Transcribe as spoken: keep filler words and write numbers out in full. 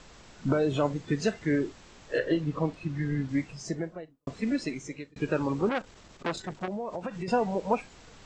Bah, j'ai envie de te dire que il y contribue, c'est même pas il y contribue, c'est c'est totalement le bonheur. Parce que pour moi, en fait, déjà, moi, je